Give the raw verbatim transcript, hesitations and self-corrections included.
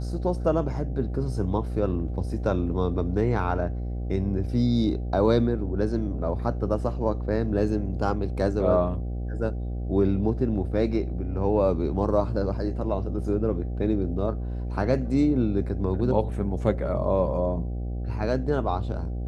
قصة واسطة، أنا بحب القصص المافيا البسيطة اللي م- مبنية على إن في أوامر، ولازم لو حتى ده صاحبك فاهم لازم تعمل كذا ولازم اه كذا. والموت المفاجئ اللي هو ب- مرة واحدة واحد يطلع مسدس ويضرب التاني بالنار. الحاجات دي اللي كانت موجودة في، المواقف المفاجأة اه اه الحاجات دي أنا بعشقها.